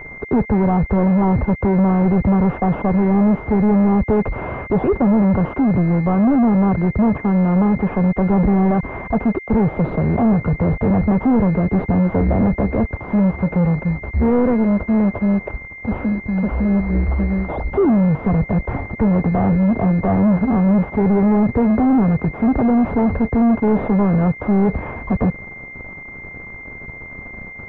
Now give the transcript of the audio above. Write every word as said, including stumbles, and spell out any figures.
öt órától látható már itt Marosvásárhelyen misztériumjáték, és itt van velünk a stúdióban Molnár Margit, Nagy Hanna, Mátos Anita, Gabriella, akik részesei ennek a történetnek. Jó reggelt, istenhozok benneteket! Sziasztok, jó reggelt! Jó reggelt mindenkinek! Köszönöm, köszönöm mindenkinek! Ki szeretett példben ebben a misztériumjátékban? Van, akit színpadon is láthatunk, és van, aki hát a